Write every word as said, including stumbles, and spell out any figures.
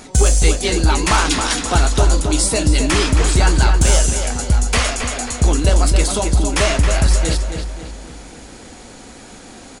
Fuerte en la mano para todos mis enemigos y a la verga, con levas que son culebras.